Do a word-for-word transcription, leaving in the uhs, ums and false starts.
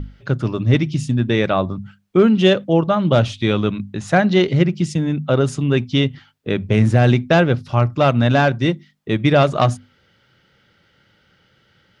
katıldın. Her ikisinde de yer aldın. Önce oradan başlayalım. Sence her ikisinin arasındaki e, benzerlikler ve farklar nelerdi? E, biraz aslında